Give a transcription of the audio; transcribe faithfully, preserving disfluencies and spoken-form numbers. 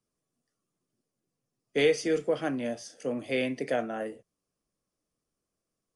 Beth yw'r gwahaniaeth rhwng hen deganau